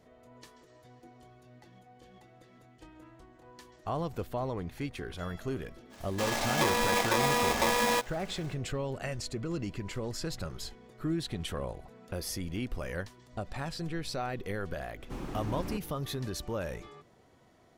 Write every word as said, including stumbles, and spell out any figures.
All of the following features are included: a low tire pressure indicator, traction control and stability control systems, cruise control, a C D player, a passenger side airbag, a multi-function display,